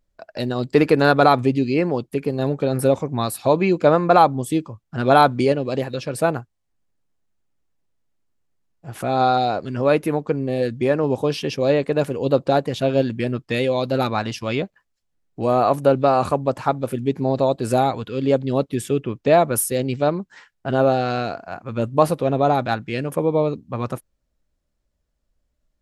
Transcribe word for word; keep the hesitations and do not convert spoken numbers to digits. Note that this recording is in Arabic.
انا قلت لك ان انا بلعب فيديو جيم، وقلت لك ان انا ممكن انزل اخرج مع اصحابي، وكمان بلعب موسيقى، انا بلعب بيانو بقالي حداشر سنة. فمن هوايتي ممكن البيانو، بخش شوية كده في الأوضة بتاعتي، أشغل البيانو بتاعي وأقعد ألعب عليه شوية، وأفضل بقى أخبط حبة في البيت. ماما تقعد تزعق وتقول لي يا ابني وطي صوت وبتاع، بس يعني فاهم، أنا ب- بتبسط وأنا بلعب على البيانو، فببقى